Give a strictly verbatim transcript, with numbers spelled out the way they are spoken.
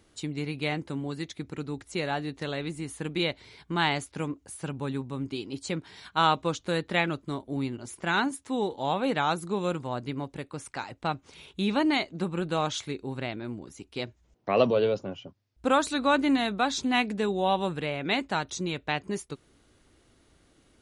čim dirigentom muzičke produkcije Radio Televizije Srbije, maestrom Srboljubom Dinićem. A pošto je trenutno u inostranstvu, ovaj razgovor vodimo preko Skype-a. Ivane, dobrodošli u Vreme muzike. Hvala, bolje vas našao. Prošle godine, baš negde u ovo vreme, tačnije petnaestog